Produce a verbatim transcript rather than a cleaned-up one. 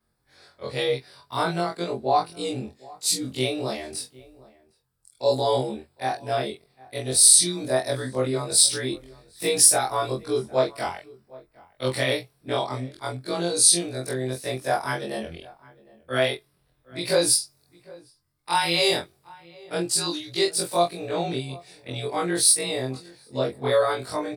Okay? I'm not going to walk in to gangland alone at night and assume that everybody on the street thinks that I'm a good white guy. Okay? No, I'm I'm going to assume that they're going to think that I'm an enemy. Right? Because I am. Until you get to fucking know me and you understand, like, where I'm coming